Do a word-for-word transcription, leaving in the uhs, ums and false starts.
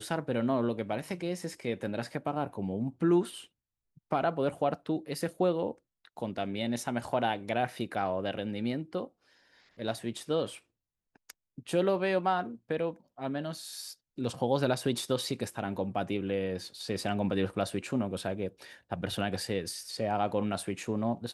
usar, pero no, lo que parece que es es que tendrás que pagar como un plus para poder jugar tú ese juego con también esa mejora gráfica o de rendimiento en la Switch dos. Yo lo veo mal, pero al menos los juegos de la Switch dos sí que estarán compatibles, sí serán compatibles con la Switch uno, o sea que la persona que se, se haga con una Switch uno